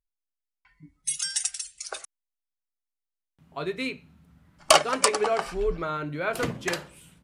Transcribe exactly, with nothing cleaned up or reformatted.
Aditi, I can't think without food, man. Do you have some chips?